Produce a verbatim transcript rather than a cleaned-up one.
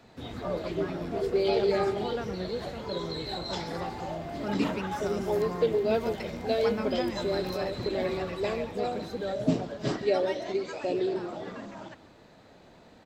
Hola, no me gusta, pero me gusta con dipping sauce. Este lugar está diferenciado por la arena blanca y agua cristalina.